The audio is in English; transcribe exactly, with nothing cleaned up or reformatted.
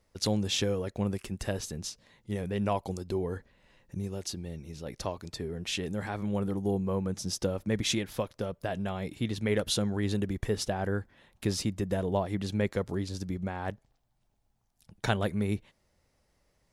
that's on the show, like one of the contestants, you know, they knock on the door and he lets him in. He's like talking to her and shit, and they're having one of their little moments and stuff. Maybe she had fucked up that night. He just made up some reason to be pissed at her, because he did that a lot. He would just make up reasons to be mad, kind of like me.